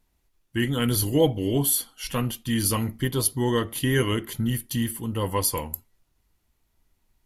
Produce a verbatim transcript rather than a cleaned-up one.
Wegen eines Rohrbruchs stand die Sankt Petersburger Kehre knietief unter Wasser.